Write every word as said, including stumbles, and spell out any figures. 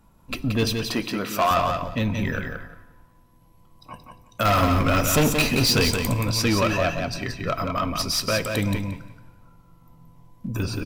this particular file in here. Um, I think, let's see, I'm going to see what happens here. I'm, I'm suspecting this is